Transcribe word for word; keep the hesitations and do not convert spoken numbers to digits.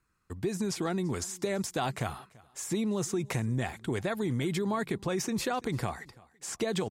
Your business running with Stamps dot com. Seamlessly connect with every major marketplace and shopping cart. Schedule